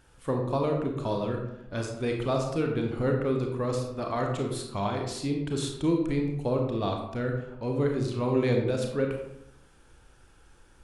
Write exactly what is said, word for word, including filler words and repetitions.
From color to color, as they clustered and hurtled across the arch of sky, seemed to stoop in cold laughter over his lonely and desperate